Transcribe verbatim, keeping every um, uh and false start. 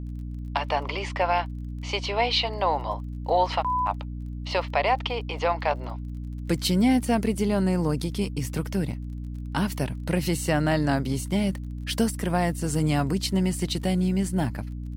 От английского situation normal, all fuck up. Все в порядке, идем ко дну. Подчиняется определенной логике и структуре. Автор профессионально объясняет, что скрывается за необычными сочетаниями знаков,